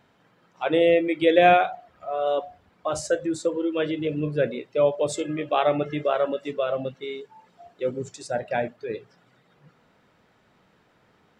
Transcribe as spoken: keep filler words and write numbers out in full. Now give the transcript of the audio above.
आणि मी गेल्या पाच सात दिवसापूर्वी माझी नेमणूक झाली आहे, तेव्हापासून मी बारामती बारामती बारामती या गोष्टी सारख्या ऐकतोय.